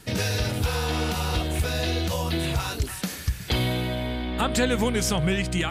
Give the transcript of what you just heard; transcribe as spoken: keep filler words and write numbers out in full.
Apfel und Hanf. Am Telefon ist noch Milch, die